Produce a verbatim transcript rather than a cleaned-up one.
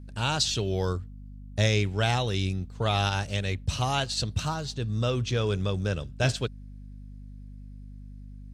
eyesore, a rallying cry, and a pod, some positive mojo and momentum. That's what